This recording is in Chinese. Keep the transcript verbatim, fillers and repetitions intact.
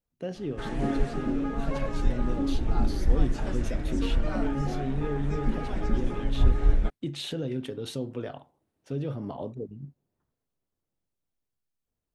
但是有时候就是太长时间没有吃辣，所以才会想去吃辣。但是因为因为太长时间没有吃，一吃了又觉得受不了，所以就很矛盾。